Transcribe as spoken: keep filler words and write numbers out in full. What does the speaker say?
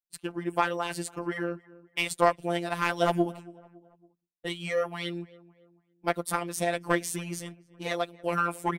can revitalize his career and start playing at a high level. The year when Michael Thomas had a great season, he had like one hundred forty